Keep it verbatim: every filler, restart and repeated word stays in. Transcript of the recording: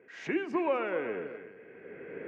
静え。